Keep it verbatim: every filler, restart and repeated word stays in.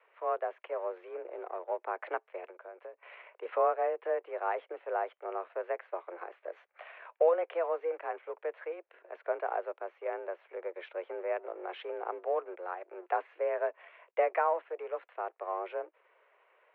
vor, dass Kerosin in Europa knapp werden könnte. Die Vorräte, die reichen vielleicht nur noch für sechs Wochen, heißt es. Ohne Kerosin kein Flugbetrieb. Es könnte also passieren, dass Flüge gestrichen werden und Maschinen am Boden bleiben. Das wäre der GAU für die Luftfahrtbranche.